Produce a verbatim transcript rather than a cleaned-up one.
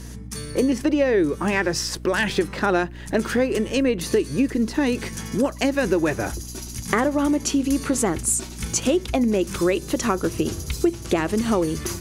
In this video, I add a splash of colour and create an image that you can take whatever the weather. Adorama T V presents Take and Make Great Photography with Gavin Hoey.